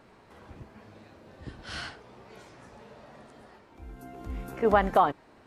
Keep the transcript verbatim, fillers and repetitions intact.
คือวันก่อน